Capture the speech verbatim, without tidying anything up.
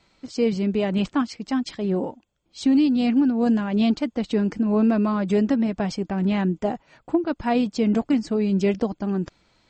Shirjinbi Anistan Shikjanchiyo. Shuni Nirmun Wona, Nianchet the Junkin Woma, Jundame Bashitanyam, Kunga Pai Jin Rokin Soyin Jirdotang.